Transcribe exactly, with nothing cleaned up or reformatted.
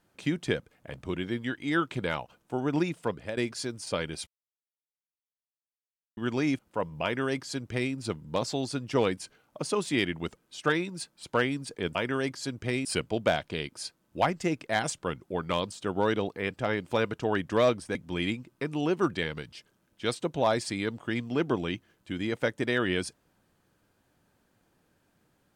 Q-tip and put it in your ear canal for relief from headaches and sinus relief from minor aches and pains of muscles and joints associated with strains, sprains, and minor aches and pains, simple backaches. Why take aspirin or non-steroidal anti-inflammatory drugs that bleeding and liver damage? Just apply C M cream liberally to the affected areas